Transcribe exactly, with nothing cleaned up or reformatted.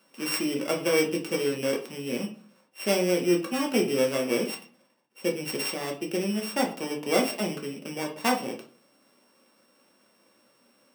receive a very peculiar note from you, saying that you cannot do as I wish, said Missus Shadd, beginning herself to look less angry and more puzzled.